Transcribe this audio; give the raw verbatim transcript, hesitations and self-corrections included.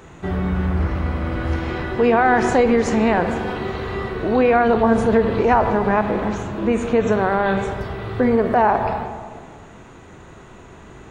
We are our Savior's hands. We are the ones that are to be out there wrapping our, these kids in our arms, bringing them back.